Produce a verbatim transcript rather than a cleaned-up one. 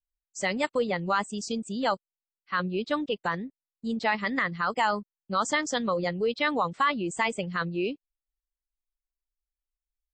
上一輩人話是算子肉，鹹魚中極品，現在很難考究。我相信無人會將黃花魚曬成鹹魚。